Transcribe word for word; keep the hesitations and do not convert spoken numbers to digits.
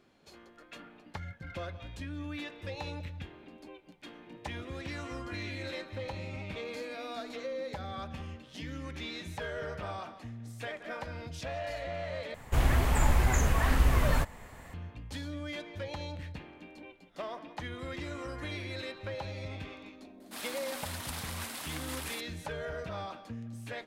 But do you think, do you really think, yeah, yeah, you deserve a second chance? Do you think, huh, do you really think, yeah, you deserve a second